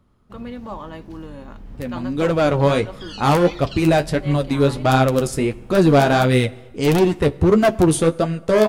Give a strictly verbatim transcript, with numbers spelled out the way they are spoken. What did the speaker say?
મંગળવાર હોય આવો કપિલા છઠ નો દિવસ બાર વર્ષે એક જ વાર આવે. એવી રીતે પૂર્ણ પુરુષોત્તમ તો